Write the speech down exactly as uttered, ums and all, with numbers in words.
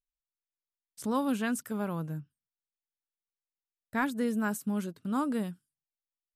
Слово женского рода. Каждый из нас может многое,